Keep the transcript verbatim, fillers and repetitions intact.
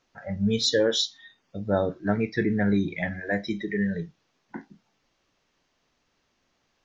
and measures about longitudinally and latitudinally.